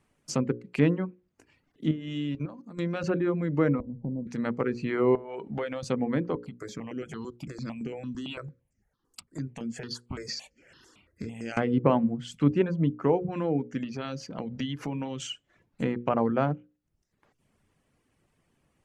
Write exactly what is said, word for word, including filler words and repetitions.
bastante pequeño y no, a mí me ha salido muy bueno, honestamente, me ha parecido bueno hasta el momento, que pues solo lo llevo utilizando un día, entonces pues eh, ahí vamos. ¿Tú tienes micrófono, utilizas audífonos eh, para hablar?